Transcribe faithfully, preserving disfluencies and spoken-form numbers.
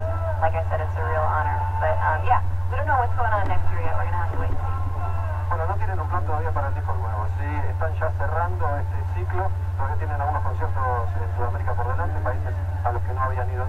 Like I said, it's a real honor. But um, yeah, we don't know what's going on next year yet. We're going to have to wait and see. Bueno, no tienen un plan todavía para el disco nuevo. Sí, están ya cerrando este ciclo. Todavía tienen algunos conciertos en Sudamérica por delante, países a los que no habían ido